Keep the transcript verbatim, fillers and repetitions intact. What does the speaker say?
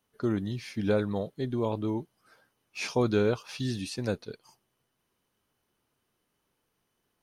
colonie fut l'Allemand Eduardo Schröder, fils du sénateur.